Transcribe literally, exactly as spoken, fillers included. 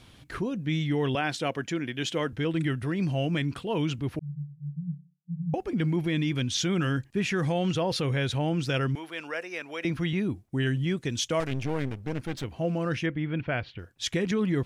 Could be your last opportunity to start building your dream home and close before. Hoping to move in even sooner, Fisher Homes also has homes that are move-in ready and waiting for you, where you can start enjoying the benefits of homeownership even faster. Schedule your